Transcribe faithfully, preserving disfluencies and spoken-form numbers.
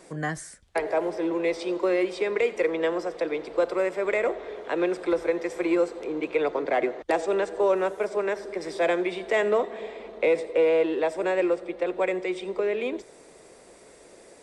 Arrancamos el lunes cinco de diciembre y terminamos hasta el veinticuatro de febrero, a menos que los frentes fríos indiquen lo contrario. Las zonas con más personas que se estarán visitando es eh, la zona del Hospital cuarenta y cinco del I M S S,